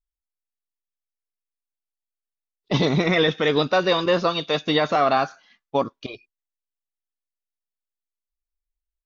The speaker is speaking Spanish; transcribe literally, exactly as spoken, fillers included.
Les preguntas de dónde son, entonces tú ya sabrás por qué.